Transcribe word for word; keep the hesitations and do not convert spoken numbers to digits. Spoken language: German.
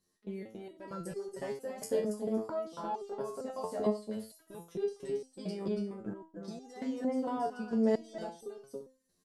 Wenn man sich rechtsextreme Gruppen anschaut, ist das auch ja auch nicht wirklich die Ideologie dahinter, die die Menschen dazu